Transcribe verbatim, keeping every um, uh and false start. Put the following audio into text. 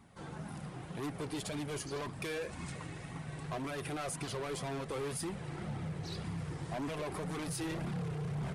এই প্রতিষ্ঠা দিবস উপলক্ষে আমরা এখানে আজকে সবাই সমবেত হয়েছি। আমরা লক্ষ্য করেছি